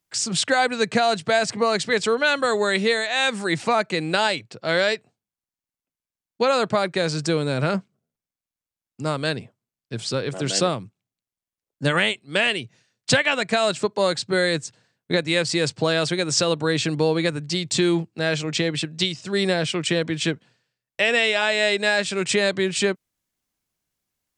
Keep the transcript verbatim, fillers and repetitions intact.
Subscribe to the College Basketball Experience. Remember, we're here every fucking night. All right. What other podcast is doing that, huh? Not many. If so, if Not there's many. some, there ain't many. Check out the College Football Experience. We got the F C S playoffs. We got the Celebration Bowl. We got the D two National Championship, D three National Championship, N A I A National Championship.